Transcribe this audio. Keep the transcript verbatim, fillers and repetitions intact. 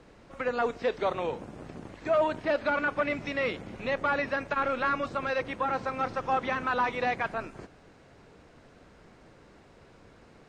पीडनलाई उच्छेद गर्नु हो। त्यो उच्छेद गर्नको निम्ति नै नेपाली जनताहरू लामो समयदेखि वर संघर्षको अभियानमा लागिरहेका छन्।